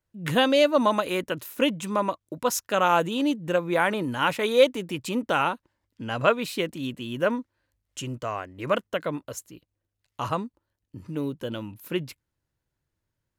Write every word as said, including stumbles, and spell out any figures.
शीघ्रमेव मम एतत् फ़्रिज् मम उपस्करादीनि द्रव्याणि नाशयेत् इति चिन्ता न भविष्यति इति इदं चिन्तानिवर्तकम् अस्ति। अहं नूतनं फ़्रिज्